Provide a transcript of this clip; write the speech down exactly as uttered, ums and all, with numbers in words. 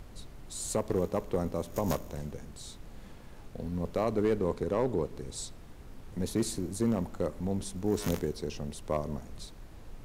saprot aptuveni tās pamattendences. Un no tāda viedokļa raugoties, mēs visi zinām, ka mums būs nepieciešams pārmaiņas.